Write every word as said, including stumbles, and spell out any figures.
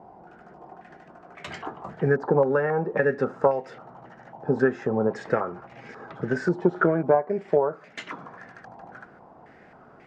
And it's going to land at a default position when it's done. So this is just going back and forth.